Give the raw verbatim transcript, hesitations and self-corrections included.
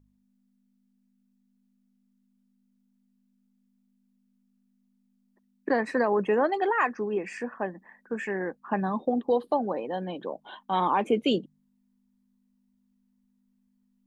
是的，是的，我觉得那个蜡烛也是很，就是很能烘托氛围的那种，嗯，而且自己